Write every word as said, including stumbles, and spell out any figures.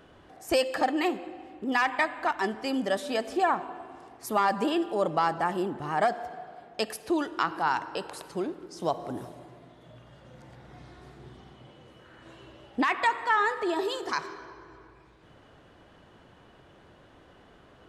शेखर ने नाटक का अंतिम दृश्य था स्वाधीन और बाधाहीन भारत, एक स्थूल आकार, एक स्थूल स्वप्न। नाटक का अंत यही था।